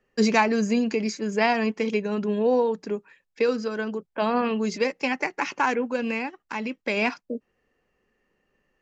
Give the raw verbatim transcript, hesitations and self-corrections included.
Os galhozinho que eles fizeram interligando um outro, ver os orangotangos, ver tem até tartaruga, né, ali perto.